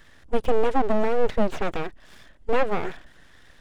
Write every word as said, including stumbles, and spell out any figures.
We can never belong to each other. Never.